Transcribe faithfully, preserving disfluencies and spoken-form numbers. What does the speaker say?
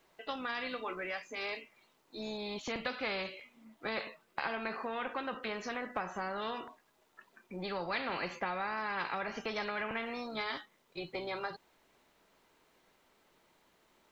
tomar y lo volvería a hacer. Y siento que eh, a lo mejor cuando pienso en el pasado, digo, bueno, estaba, ahora sí que ya no era una niña y tenía más